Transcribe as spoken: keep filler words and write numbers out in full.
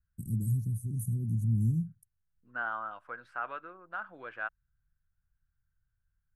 A D R já foi no sábado de manhã? Não, não, foi no sábado na rua já.